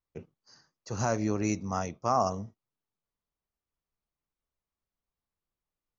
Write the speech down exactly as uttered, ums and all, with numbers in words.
To have you read my palm.